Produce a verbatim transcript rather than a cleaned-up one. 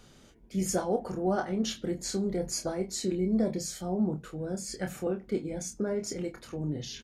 Die Saugrohreinspritzung der zwei Zylinder des V-Motors erfolgte erstmals elektronisch.